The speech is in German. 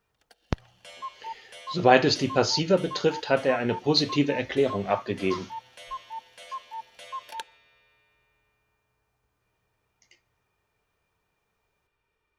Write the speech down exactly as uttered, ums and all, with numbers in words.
Soweit es die Passiva betrifft, hat er eine positive Erklärung abgegeben.